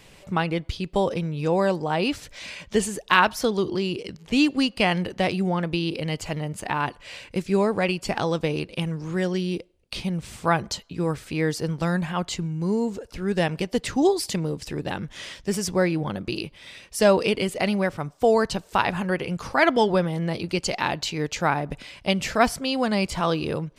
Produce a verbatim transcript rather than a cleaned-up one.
minded people in your life, this is absolutely the weekend that you want to be in attendance at. If you're ready to elevate and really confront your fears and learn how to move through them, get the tools to move through them, this is where you want to be. So it is anywhere from four to five hundred incredible women that you get to add to your tribe. And trust me when I tell you,